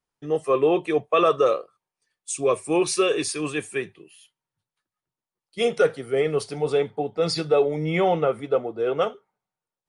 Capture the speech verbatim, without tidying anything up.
não falou que é o paladar, sua força e seus efeitos. Quinta que vem, nós temos a importância da união na vida moderna.